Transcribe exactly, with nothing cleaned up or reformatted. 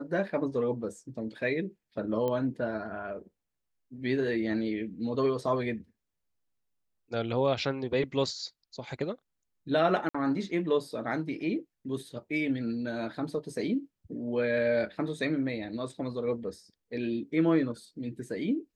ده خمس درجات بس، انت متخيل؟ فاللي هو انت بي... يعني الموضوع بيبقى صعب جدا. ده اللي هو عشان يبقى ايه بلس، صح كده؟ لا لا، انا ما عنديش ايه بلس، انا عندي ايه، بص ايه من آه، خمسة وتسعين و خمسة وتسعين من مية، يعني ناقص خمس درجات بس. الاي ماينس من تسعين